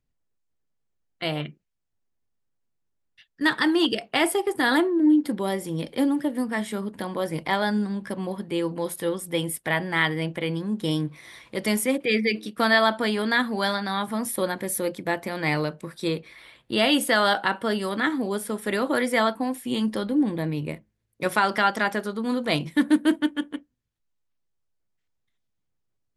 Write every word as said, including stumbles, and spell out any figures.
É. Não, amiga, essa é a questão. Ela é muito boazinha. Eu nunca vi um cachorro tão boazinho. Ela nunca mordeu, mostrou os dentes pra nada, nem pra ninguém. Eu tenho certeza que quando ela apanhou na rua, ela não avançou na pessoa que bateu nela, porque. E é isso, ela apanhou na rua, sofreu horrores e ela confia em todo mundo, amiga. Eu falo que ela trata todo mundo bem.